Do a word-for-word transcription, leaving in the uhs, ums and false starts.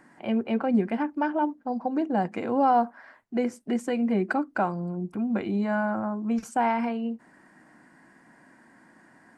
Em em có nhiều cái thắc mắc lắm, không không biết là kiểu ờ, đi đi sinh thì có cần chuẩn bị ờ, visa hay